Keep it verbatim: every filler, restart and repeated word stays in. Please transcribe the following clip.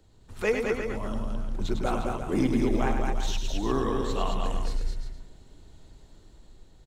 Favorite one was about radioactive squirrel zombies.